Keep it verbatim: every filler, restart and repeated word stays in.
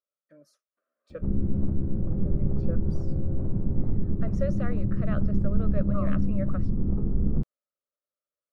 Tip, tips. I'm so sorry you cut out just a little bit when oh. you're asking your question.